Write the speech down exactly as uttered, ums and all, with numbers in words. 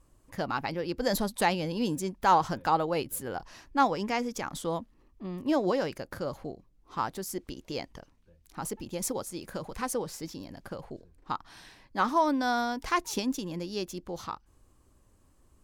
课嘛，反正就也不能说是专员，因为你已经到很高的位置了。那我应该是讲说，嗯，因为我有一个客户，好，就是笔电的，好，是笔电，是我自己客户，他是我十几年的客户，好，然后呢，他前几年的业绩不好，